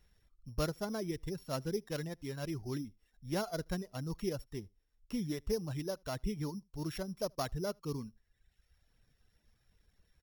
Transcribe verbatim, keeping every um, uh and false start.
बरसाना येथे साजरी करण्यात येणारी होळी या अर्थाने अनोखी असते की येथे महिला काठी घेऊन पुरुषांचा पाठलाग करून